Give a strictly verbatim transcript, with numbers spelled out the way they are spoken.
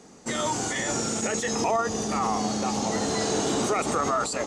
Go, man. Touch it hard. Oh, not hard. Thrust reverse it.